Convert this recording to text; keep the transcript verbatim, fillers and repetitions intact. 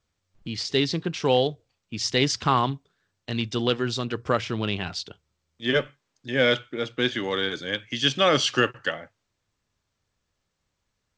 He stays in control. He stays calm, and he delivers under pressure when he has to. Yep. Yeah, that's, that's basically what it is, man. He's just not a script guy.